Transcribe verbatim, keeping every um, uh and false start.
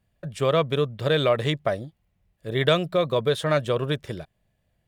ଜ୍ୱର ବିରୁଦ୍ଧରେ ଲଢ଼େଇ ପାଇଁ ରୀଡଙ୍କ ଗବେଷଣା ଜରୁରୀ ଥିଲା ।